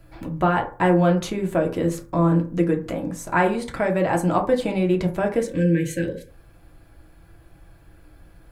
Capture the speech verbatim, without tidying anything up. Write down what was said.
but I want to focus on the good things. I used COVID as an opportunity to focus on myself.